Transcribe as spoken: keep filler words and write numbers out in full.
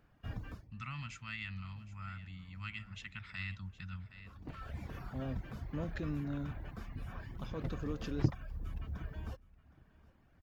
دراما شوية ان هو بيواجه مشاكل حياته وكده. اه ممكن آه، احطه في الواتش ليست.